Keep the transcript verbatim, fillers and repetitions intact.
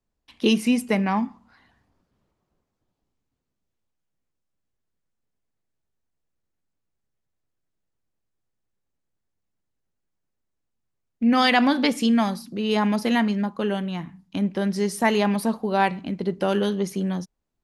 ¿Qué hiciste, no? No éramos vecinos, vivíamos en la misma colonia, entonces salíamos a jugar entre todos los vecinos.